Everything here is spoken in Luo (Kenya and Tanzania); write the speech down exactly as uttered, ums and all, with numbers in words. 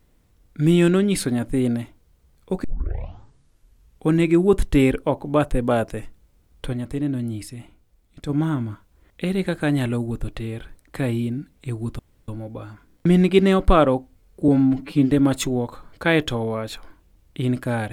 Miyo nonyiso nyathine, "Ok onego iwuoth tir ok bathe bathe." To nyathine nonyise, "To mama, ere kaka anyalo wuotho tir ka in e wuotho mobam?" Min gi ne oparo kuom kinde machuok, kae to owacho, "In kare."